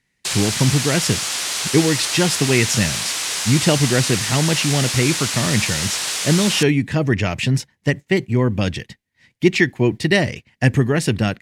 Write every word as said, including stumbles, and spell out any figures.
Tool from Progressive. It works just the way it sounds. You tell Progressive how much you want to pay for car insurance, and they'll show you coverage options that fit your budget. Get your quote today at progressive dot